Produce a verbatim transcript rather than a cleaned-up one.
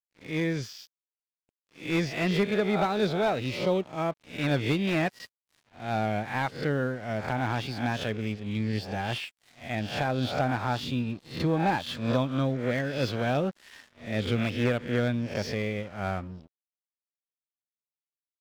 is is N J P W bound as well. He showed up in a vignette uh, after uh, Tanahashi's match, I believe, in New Year's Dash, and challenged Tanahashi to a match. We don't know where as well. Medyo mahirap yun kasi um,